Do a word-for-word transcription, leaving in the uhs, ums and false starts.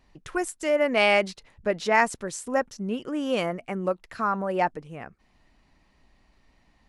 He twisted and edged, but Jasper slipped neatly in and looked calmly up at him.